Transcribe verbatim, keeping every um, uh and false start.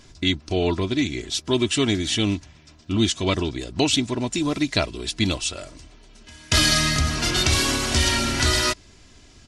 y Paul Rodríguez. Producción y edición Luis Covarrubias. Voz informativa Ricardo Espinosa.